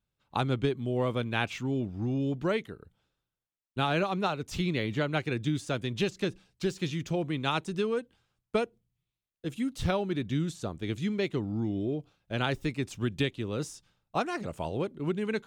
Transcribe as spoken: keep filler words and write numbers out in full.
I'm a bit more of a natural rule breaker. Now, I'm not a teenager. I'm not going to do something just because just because you told me not to do it. But if you tell me to do something, if you make a rule and I think it's ridiculous, I'm not going to follow it. It wouldn't even